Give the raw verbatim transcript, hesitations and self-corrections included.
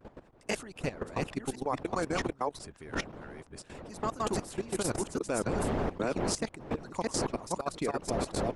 Every carer had people who are my Melbourne house said Vera this. His mother took three first to the Melbourne, second in the Cox class last year at Boston.